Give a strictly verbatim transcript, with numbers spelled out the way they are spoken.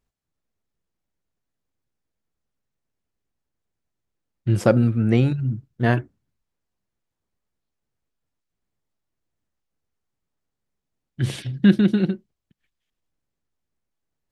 Não sabe nem, né?